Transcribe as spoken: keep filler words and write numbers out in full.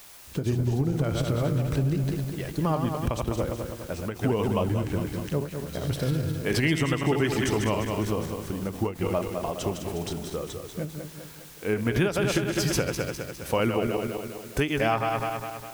Der er en måne, der er større end en planet. Ja, det har vi et par stykker. Altså, Merkur er også meget lille planet. Okay, ja, men stadig. Ja, til gengæld så er Merkur væsentligt tungere, fordi Merkur er jo meget, meget tungt for til den størrelse. Men det der specielt Titan for alvor, det er